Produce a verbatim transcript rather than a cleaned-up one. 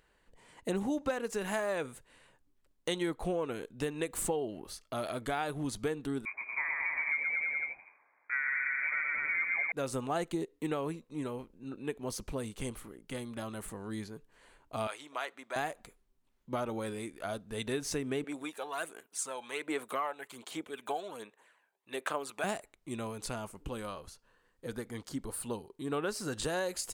And who better to have in your corner than Nick Foles, a, a guy who's been through the doesn't like it. You know, he, you know, Nick wants to play. He came for came down there for a reason. Uh, he might be back. By the way, they uh, they did say maybe week eleven. So maybe if Gardner can keep it going, Nick comes back, you know, in time for playoffs. If they can keep afloat. You know, this is a Jags